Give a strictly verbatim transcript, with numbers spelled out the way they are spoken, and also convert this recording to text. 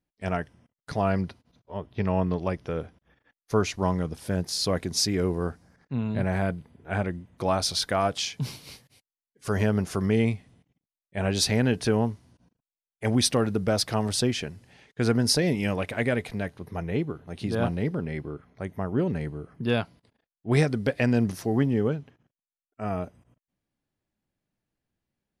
and I climbed, you know, on the like the first rung of the fence so I could see over. Mm. And I had I had a glass of scotch for him and for me, and I just handed it to him, and we started the best conversation. Because I've been saying, you know, like, I got to connect with my neighbor. Like, he's yeah. my neighbor neighbor, like my real neighbor. Yeah. We had to, and then before we knew it, uh,